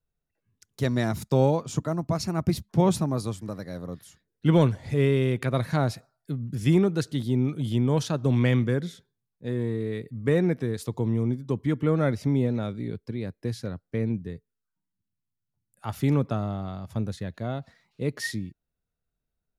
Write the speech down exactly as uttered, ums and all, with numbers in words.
Και με αυτό σου κάνω πάσα να πεις πώς θα μας δώσουν τα δέκα ευρώ τους. Λοιπόν, ε, καταρχάς, δίνοντας και γιν, γινόσαντο members, ε, μπαίνετε στο community, το οποίο πλέον αριθμεί ένα, δύο, τρία, τέσσερα, πέντε, αφήνω τα φαντασιακά, έξι,